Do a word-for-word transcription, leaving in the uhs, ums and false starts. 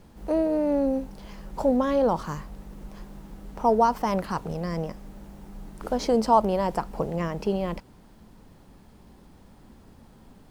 อืมคงไม่หรอกค่ะเพราะว่าแฟนคลับนิน่าเนี่ยก็ชื่นชอบนิน่าจากผลงานที่นิน่า